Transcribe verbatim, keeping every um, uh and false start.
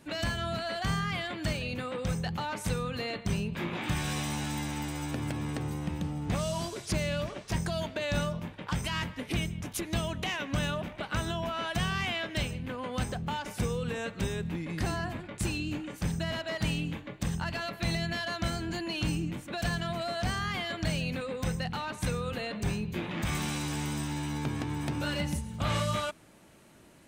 But I know what I am, they know what they are, so let me be. Hotel, Taco Bell, I got the hit that you know damn well. But I know what I am, they know what they are, so let me be. Cut teeth that I believe, I got a feeling that I'm underneath. But I know what I am, they know what they are, so let me be. But it's